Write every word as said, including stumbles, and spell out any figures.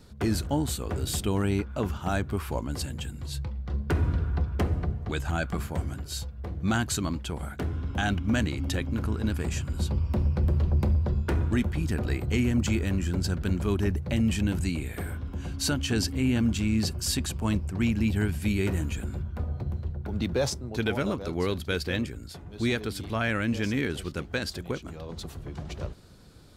is also the story of high-performance engines. With high performance, maximum torque, and many technical innovations. Repeatedly, A M G engines have been voted Engine of the Year, such as A M G's six point three liter V eight engine. To develop the world's best engines, we have to supply our engineers with the best equipment.